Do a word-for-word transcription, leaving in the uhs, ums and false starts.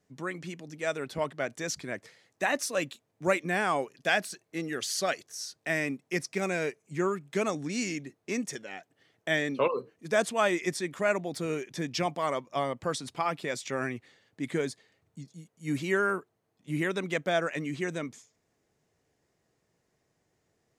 bring people together and talk about disconnect. That's like right now, that's in your sights, and it's gonna, you're gonna lead into that. And totally. That's why it's incredible to, to jump on a, a person's podcast journey, because you, you hear, you hear them get better, and you hear them